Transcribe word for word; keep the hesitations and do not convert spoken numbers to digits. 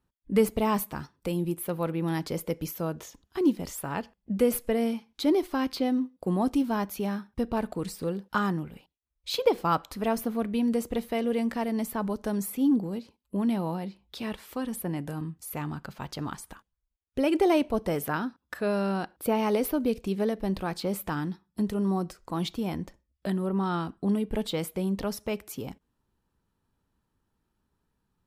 Despre asta te invit să vorbim în acest episod aniversar, despre ce ne facem cu motivația pe parcursul anului. Și de fapt vreau să vorbim despre feluri în care ne sabotăm singuri, uneori chiar fără să ne dăm seama că facem asta. Plec de la ipoteza că ți-ai ales obiectivele pentru acest an într-un mod conștient, în urma unui proces de introspecție.